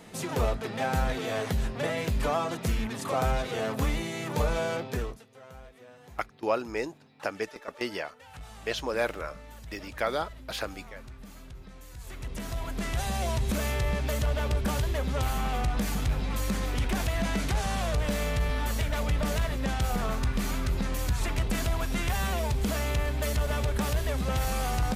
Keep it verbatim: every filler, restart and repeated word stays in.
You up and now, yeah. Make all the demons quiet, yeah. We were built to thrive, yeah. Actualment també té capella, més moderna, dedicada a Sant Miquel.